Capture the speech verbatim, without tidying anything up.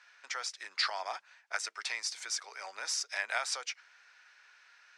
interest in trauma as it pertains to physical illness, and as such,